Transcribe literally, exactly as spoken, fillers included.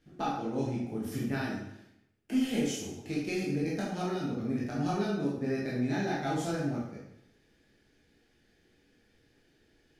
patológico, el final. ¿Qué es eso? ¿Qué, qué, ¿De qué estamos hablando? Pues mire, estamos hablando de determinar la causa de muerte.